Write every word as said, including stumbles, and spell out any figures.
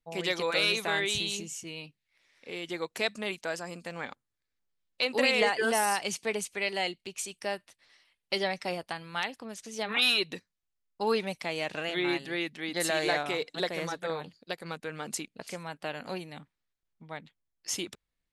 que Uy, que llegó todos están, sí, sí, Avery, sí. eh, llegó Kepner y toda esa gente nueva. Uy, Entre la, la, ellos, espera, espera, la del Pixie Cat, ella me caía tan mal, ¿cómo es que se llama? Reed, Uy, me caía re Reed, mal. Reed, Reed, Yo la sí, la odiaba, que, me la que caía súper mató, mal. la que mató el man, sí. La que mataron. Uy, no. Bueno. Sí,